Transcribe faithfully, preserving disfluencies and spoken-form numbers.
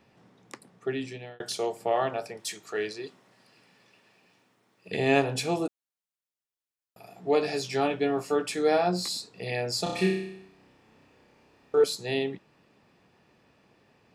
Pretty generic so far, nothing too crazy. And until the uh, what has Johnny been referred to as? And some people first name